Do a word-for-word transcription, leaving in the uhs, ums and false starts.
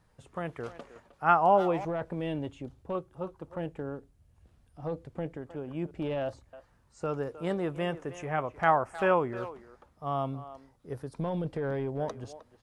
this printer. I always recommend that you put, hook the printer, hook the printer to a U P S, so that in the event that you have a power failure, um, if it's momentary, it won't just